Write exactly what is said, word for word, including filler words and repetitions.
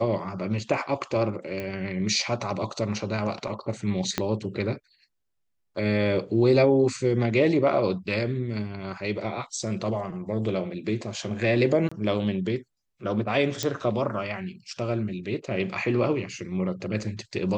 اه هبقى مرتاح اكتر، آه، مش هتعب اكتر، مش هضيع وقت اكتر في المواصلات وكده. آه، ولو في مجالي بقى قدام، آه، هيبقى احسن طبعا برضه لو من البيت، عشان غالبا لو من البيت، لو متعين في شركة بره يعني اشتغل من البيت هيبقى حلو قوي، عشان المرتبات انت بتقبض